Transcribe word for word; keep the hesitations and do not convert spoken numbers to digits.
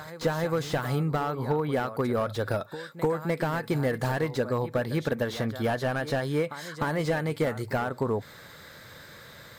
चाहे वो शाहीन बाग हो या कोई और जगह। कोर्ट ने कहा कि निर्धारित जगहों पर ही प्रदर्शन किया जाना चाहिए। आने जाने के अधिकार को रोक